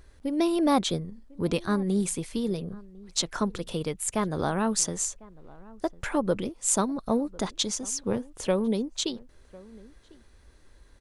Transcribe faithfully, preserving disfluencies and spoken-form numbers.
We may imagine, with the uneasy feeling which a complicated scandal arouses, that probably some old duchesses were thrown in cheap.